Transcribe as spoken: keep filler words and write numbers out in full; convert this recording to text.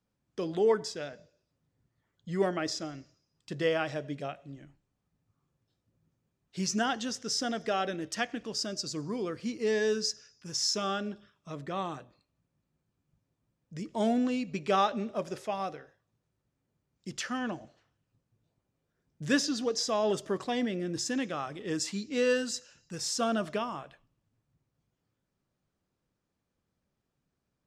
The Lord said, "You are my son. Today I have begotten you." He's not just the Son of God in a technical sense as a ruler. He is the Son of God, the only begotten of the Father, eternal. This is what Saul is proclaiming in the synagogue, is he is the Son of God.